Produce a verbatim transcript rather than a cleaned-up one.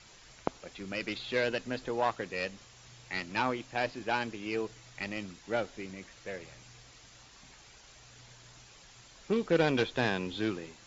But you may be sure that Mister Walker did, and now he passes on to you an engrossing experience. Who could understand Zuli?